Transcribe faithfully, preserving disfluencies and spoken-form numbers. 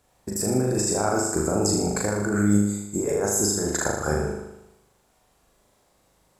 Im Dezember des Jahres gewann sie in Calgary ihr erstes Weltcuprennen.